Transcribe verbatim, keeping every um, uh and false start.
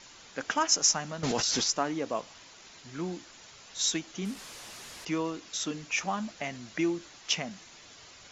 The class assignment was to study about Lu Suitin, Teo Soon Chuan, and Bill Chen.